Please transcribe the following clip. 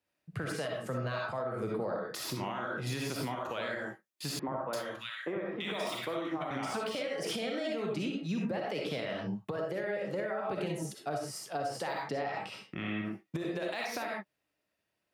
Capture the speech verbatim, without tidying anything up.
percent from that part of the court. Smart. He's just a smart player. Just a smart player. So can can they go deep? You bet they can. But they're they're up against a, a stacked deck. Mm. The, the X Factor